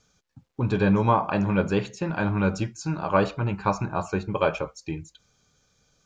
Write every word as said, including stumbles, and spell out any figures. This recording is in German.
Unter der Nummer hundertsechzehn hundertsiebzehn erreicht man den Kassenärztlichen Bereitschaftsdienst.